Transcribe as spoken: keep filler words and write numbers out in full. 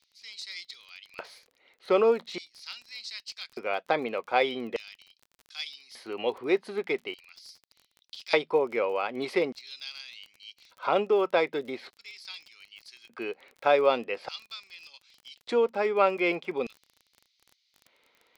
せんしゃ以上あります。そのうちさんぜんしゃ近くが民の会員であり、会員数も増え続けています。機械工業はにせんじゅうななねんに半導体とディスプレイ産業に続く台湾でさんばんめのいっちょう台湾元規模の